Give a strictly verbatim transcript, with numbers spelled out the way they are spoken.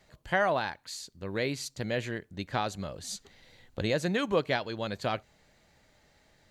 Parallax, The Race to Measure the Cosmos. But he has a new book out we want to talk